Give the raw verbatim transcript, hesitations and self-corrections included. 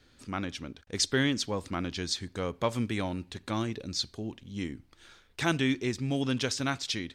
Management. Experienced wealth managers who go above and beyond to guide and support you. Can do is more than just an attitude.